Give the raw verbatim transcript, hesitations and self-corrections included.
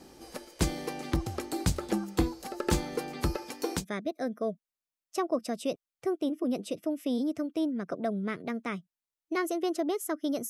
Và biết ơn cô. Trong cuộc trò chuyện, Thương Tín phủ nhận chuyện phung phí như thông tin mà cộng đồng mạng đăng tải. Nam diễn viên cho biết sau khi nhận